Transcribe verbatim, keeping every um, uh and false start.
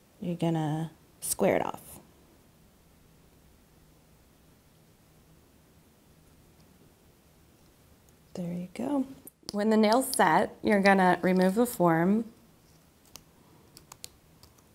you're gonna square it off. There you go. When the nail's set, you're gonna remove the form